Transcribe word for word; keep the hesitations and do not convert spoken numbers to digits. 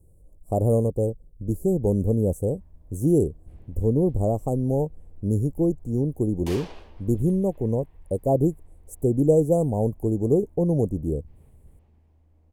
সাধাৰণতে বিশেষ বন্ধনী আছে যিয়ে ধনুৰ ভাৰসাম্য মিহিকৈ টিউন কৰিবলৈ বিভিন্ন কোণত একাধিক ষ্টেবিলাইজাৰ মাউণ্ট কৰিবলৈ অনুমতি দিয়ে।